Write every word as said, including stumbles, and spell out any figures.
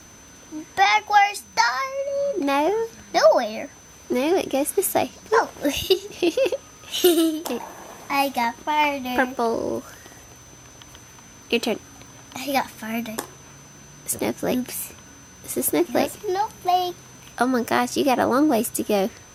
Back where it started? No. Nowhere. No, it goes this way. Oh. I got farther. Purple. Your turn. I got farther. Snowflakes. Oops. It's a snowflake. Snowflake. Oh my gosh, you got a long ways to go.